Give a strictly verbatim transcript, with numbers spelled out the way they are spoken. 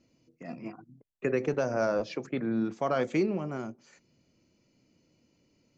يعني كده كده هشوفي الفرع فين وانا